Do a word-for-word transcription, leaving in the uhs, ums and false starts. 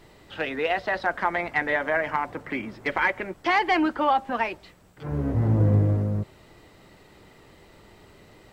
Three, the S S are coming and they are very hard to please. If I can... Tell them we cooperate.